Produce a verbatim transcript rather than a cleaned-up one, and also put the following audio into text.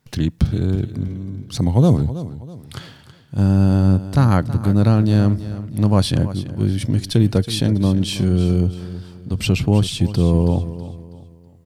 trip yy, samochodowy. E, tak, bo generalnie, no właśnie, jakbyśmy chcieli tak sięgnąć do przeszłości, to